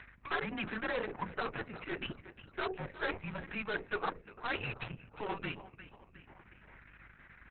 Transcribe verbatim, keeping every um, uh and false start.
మరిన్ని వివరాల కోసం సంప్రదించండి. Doctor Sanjeeva Srivastava IIT Bombay.